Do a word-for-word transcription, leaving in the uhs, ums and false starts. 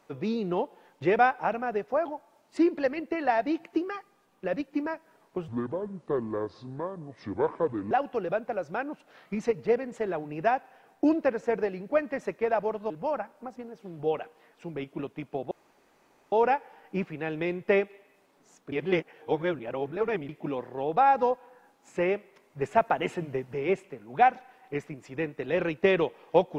vino, lleva arma de fuego. Simplemente la víctima, la víctima, pues levanta las manos, se baja del auto, levanta las manos y dice, llévense la unidad. Un tercer delincuente se queda a bordo del Bora, más bien es un Bora, es un vehículo tipo Bora, y finalmente, un vehículo robado, se desaparecen de, de este lugar. Este incidente, le reitero, ocurrió